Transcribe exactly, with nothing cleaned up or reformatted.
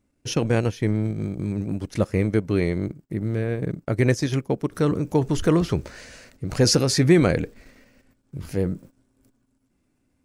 יש הרבה אנשים מוצלחים ובריאים עם הגנסיס של קורפוס קלוסום, עם חסר הסיבים האלה.